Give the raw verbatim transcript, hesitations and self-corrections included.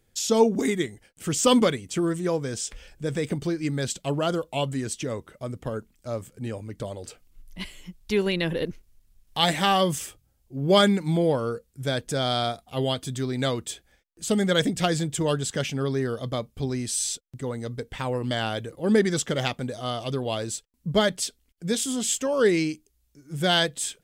so waiting for somebody to reveal this that they completely missed a rather obvious joke on the part of Neil McDonald. Duly noted. I have one more that uh, I want to duly note. Something that I think ties into our discussion earlier about police going a bit power mad, or maybe this could have happened uh, otherwise. But this is a story that